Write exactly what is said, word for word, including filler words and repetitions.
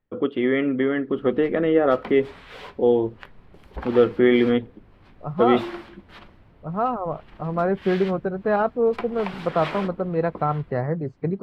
तो कुछ इवेंट बिवेंट कुछ होते हैं क्या नहीं यार आपके वो उधर फील्ड में कभी? हाँ हाँ हम, हमारे फील्ड में होते रहते हैं। आपको मैं बताता हूँ मतलब मेरा काम क्या है बेसिकली।